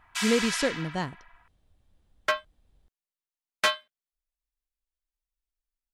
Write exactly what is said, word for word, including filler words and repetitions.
You may be certain of that.